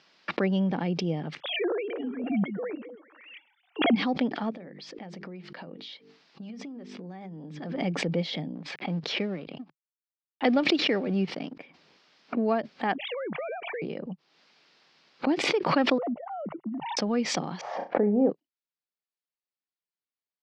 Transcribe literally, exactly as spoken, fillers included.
bringing the idea of and helping others as a grief coach, using this lens of exhibitions and curating. I'd love to hear what you think. What that for you? What's the equivalent of soy sauce for you?